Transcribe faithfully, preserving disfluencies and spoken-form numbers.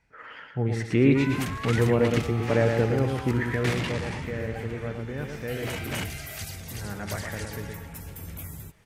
um skate. Onde eu moro aqui tem praia também, os filhos que é um esporte que é levado bem a sério aqui na, na Baixada.